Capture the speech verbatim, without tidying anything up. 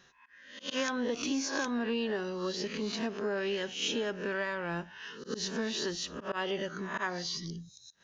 Giambattista Marino was a contemporary of Sciarra, whose verses provided a comparison.